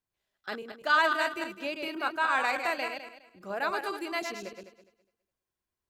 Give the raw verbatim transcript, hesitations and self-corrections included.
आनी काल रातीं गेटीर म्हाका आडायताले, घरा वचूंक दिनाशिल्ले.